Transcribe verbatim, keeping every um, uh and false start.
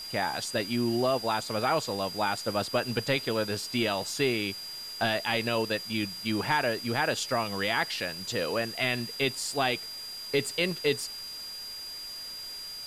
podcast that you love Last of Us. I also love Last of Us, but in particular this D L C, uh, I know that you you had a you had a strong reaction to, and and it's like it's in it's